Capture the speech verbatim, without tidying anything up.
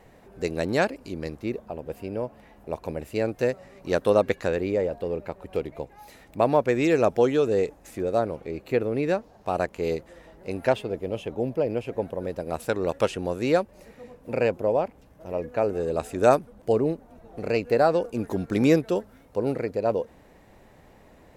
de engañar y mentir a los vecinos, los comerciantes y a toda pescadería y a todo el casco histórico. Vamos a pedir el apoyo de Ciudadanos e Izquierda Unida para que, en caso de que no se cumpla y no se comprometan a hacerlo en los próximos días, reprobar al alcalde de la ciudad por un reiterado incumplimiento, por un reiterado